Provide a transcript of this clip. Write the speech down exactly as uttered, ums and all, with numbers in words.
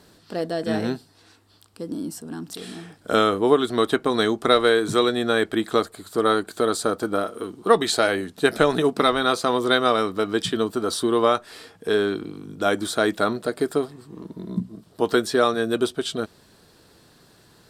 predať mm-hmm. aj keď nie sú v rámci jedného. Uh, hovorili sme o tepelnej úprave. Zelenina je príklad, ktorá, ktorá sa teda... Robí sa aj tepelne upravená, samozrejme, ale väčšinou teda surová. Uh, nájdu sa aj tam takéto potenciálne nebezpečné?